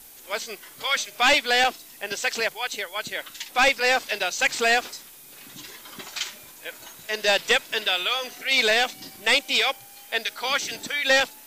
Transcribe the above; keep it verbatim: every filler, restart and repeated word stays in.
Listen, caution, five left in the six left. Watch here, watch here. Five left in the six left. In the dip in the long three left. ninety up in the caution two left.